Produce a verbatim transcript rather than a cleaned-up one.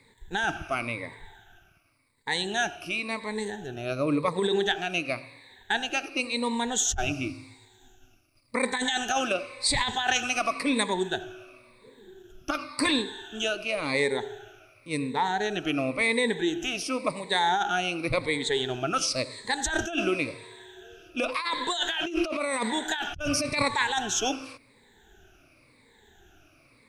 Napa nih kah? Ai ngaki napa nih kah? Jadi kau lupa kau ngucap nih kah? Ane kah keting inum manusia ini. Pertanyaan kau le, siapa reng nih kah pegel napa kunta? Pegel, ya kia air lah. Intare nih pinope nih nih beri tisu pengucap aing dia bisa inum manusia. Kan sar dulu nih kah? Le aba kali itu para buka secara tak langsung.